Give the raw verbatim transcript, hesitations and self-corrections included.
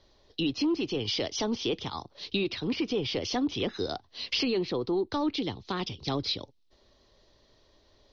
与经济建设相协调，与城市建设相结合，适应首都高质量发展要求。